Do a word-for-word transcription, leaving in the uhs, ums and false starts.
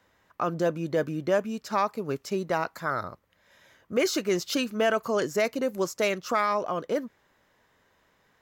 on w w w dot talking with t dot com. Michigan's chief medical executive will stand trial on in-